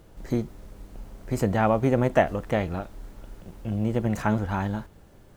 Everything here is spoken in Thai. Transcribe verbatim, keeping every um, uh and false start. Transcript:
พี่พี่สัญญาว่าพี่จะไม่แตะรถแกอีกแล้วนี่จะเป็นครั้งสุดท้ายแล้ว